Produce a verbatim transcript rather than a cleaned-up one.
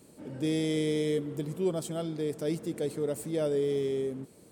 de, del Instituto Nacional de Estadística y Geografía de